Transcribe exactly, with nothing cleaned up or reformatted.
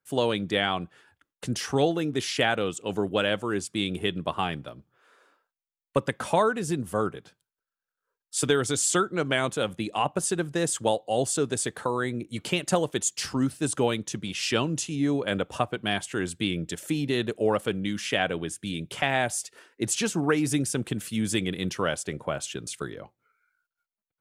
flowing down, controlling the shadows over whatever is being hidden behind them. But the card is inverted. So there is a certain amount of the opposite of this while also this occurring. You can't tell if its truth is going to be shown to you and a puppet master is being defeated, or if a new shadow is being cast. It's just raising some confusing and interesting questions for you.